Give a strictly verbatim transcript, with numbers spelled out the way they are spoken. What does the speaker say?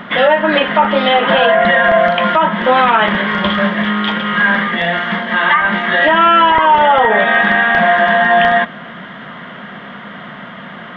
Get away from me, fucking Mary Kate. Fuck on. No!